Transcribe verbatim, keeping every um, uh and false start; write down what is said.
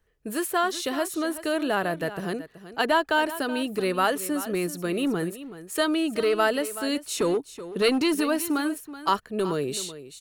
زٕ ساس شےٚ ہَس منٛز کٔر لارا دتاہن اداکار سمی گریوال سنٛز میزبٲنی منٛز سمی گریوالَس سۭتۍ شو ریڈزیوَس منٛز اکھ نُمٲیش۔